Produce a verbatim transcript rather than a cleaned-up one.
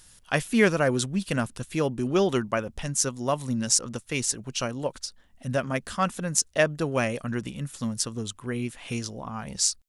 I fear that I was weak enough to feel bewildered by the pensive loveliness of the face at which I looked, and that my confidence ebbed away under the influence of those grave hazel eyes.